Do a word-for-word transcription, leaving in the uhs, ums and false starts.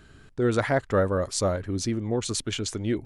There is a hack driver outside who is even more suspicious than you.